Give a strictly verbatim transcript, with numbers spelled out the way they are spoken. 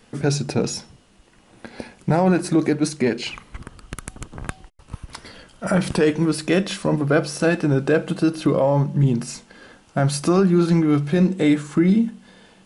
capacitors. Now let's look at the sketch. I've taken the sketch from the website and adapted it to our means. I'm still using the pin A three